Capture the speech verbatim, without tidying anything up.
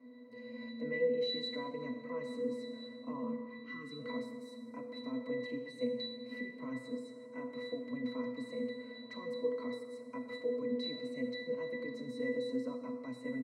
The main issues driving up prices are housing costs up five point three percent, food prices up four point five percent, transport costs up four point two percent, and other goods and services are up by seven